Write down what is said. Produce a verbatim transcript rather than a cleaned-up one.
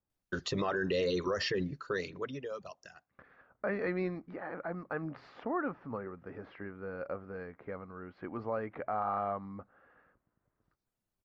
to modern day Russia and Ukraine. What do you know about that? I, I mean, yeah, I'm I'm sort of familiar with the history of the of the Kievan Rus. It was like um,